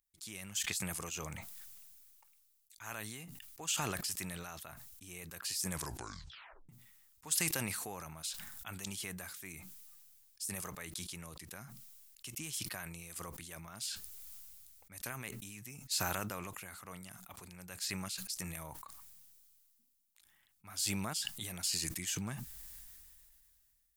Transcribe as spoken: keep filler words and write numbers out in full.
Ένωση και στην Ευρωζώνη. Άραγε, πώς άλλαξε την Ελλάδα η ένταξη στην Ευρωπαϊκή? Πώς θα ήταν η χώρα μας αν δεν είχε ενταχθεί στην ευρωπαϊκή κοινότητα? Και τι έχει κάνει η Ευρώπη για μας? Μετράμε ήδη σαράντα ολόκληρα χρόνια από την ένταξή μας στην ΕΟΚ. Μαζί μας για να συζητήσουμε